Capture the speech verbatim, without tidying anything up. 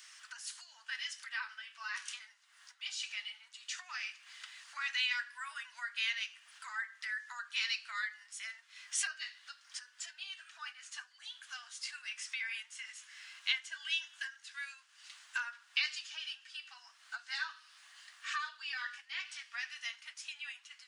the school that is predominantly black in Michigan and in Detroit, where they are growing organic garden, their organic gardens. And so that the, to, to me the point is to link those two experiences and to link them through um, educating people about how we are connected rather than continuing to